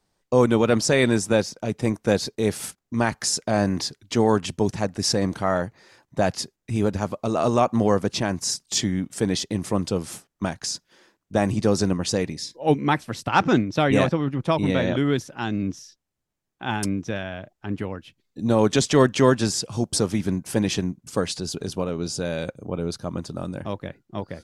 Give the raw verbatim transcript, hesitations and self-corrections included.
Oh no, what I'm saying is that I think that if Max and George both had the same car, that he would have a, a lot more of a chance to finish in front of Max than he does in a Mercedes. Oh, Max Verstappen. Sorry, yeah. no, I thought we were talking yeah, about yeah. Lewis and and uh, and George. No, just George. George's hopes of even finishing first is, is what I was uh, what I was commenting on there. Okay, okay.